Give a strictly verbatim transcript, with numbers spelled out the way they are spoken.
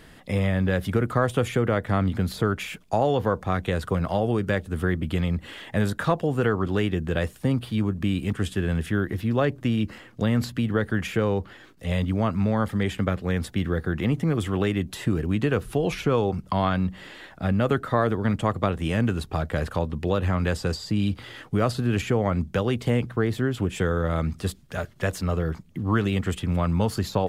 And uh, if you go to car stuff show dot com, you can search all of our podcasts going all the way back to the very beginning. And there's a couple that are related that I think you would be interested in. If you're if you like the Land Speed Record show and you want more information about the Land Speed Record, anything that was related to it. We did a full show on another car that we're going to talk about at the end of this podcast called the Bloodhound S S C. We also did a show on belly tank racers, which are um, just uh, – that's another really interesting one, mostly salt